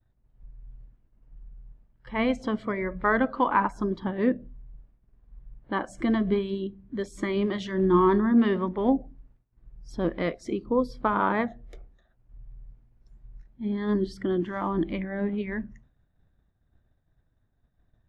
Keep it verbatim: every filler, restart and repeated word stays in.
Okay, so for your vertical asymptote, that's going to be the same as your non-removable. So x equals five. And I'm just going to draw an arrow here.